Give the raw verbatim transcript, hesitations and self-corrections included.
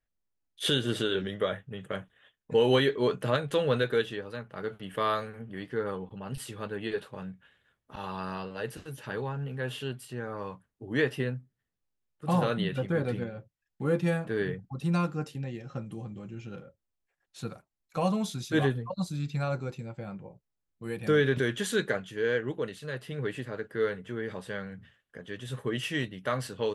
是是是，明白明白。我我有我好像中文的歌曲，好像打个比方，有一个我蛮喜欢的乐团啊，来自台湾，应该是叫五月天，不知哦，道你也对的，对的，对听不听？的。五月天，我对我听他的歌听的也很多很多，就是是的，高中时期吧，对对对高中时期听他的歌听的非常多，五月天的。对对对，就是感觉，如果你现在听回去他的歌，你就会好像感觉就是回去你当时候